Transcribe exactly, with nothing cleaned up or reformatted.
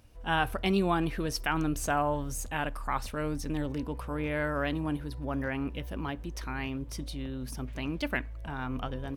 Uh, for anyone who has found themselves at a crossroads in their legal career, or anyone who's wondering if it might be time to do something different um, other than